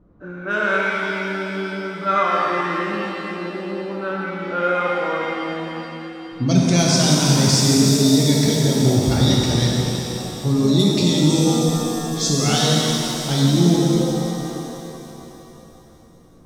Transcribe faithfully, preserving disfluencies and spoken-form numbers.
markaasaan ahaysiinay iyaga ka gaboobacyo kale qolooyinkii Nuux, Shucayb, Ayuub